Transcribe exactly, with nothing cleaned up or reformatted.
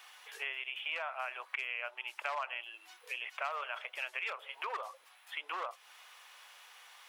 eh, dirigida a los que administraban el, el Estado en la gestión anterior, sin duda, sin duda.